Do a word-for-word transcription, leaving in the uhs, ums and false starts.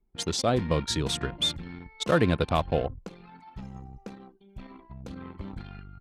the side bug seal strips, starting at the top hole.